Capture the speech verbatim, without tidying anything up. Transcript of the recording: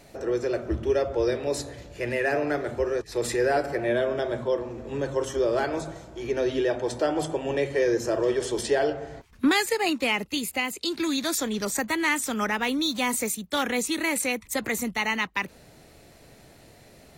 A través de la cultura podemos generar una mejor sociedad, generar una mejor, un mejor ciudadanos y, y le apostamos como un eje de desarrollo social. Más de veinte artistas, incluidos Sonido Satanás, Sonora Vainilla, Ceci Torres y Reset, se presentarán a partir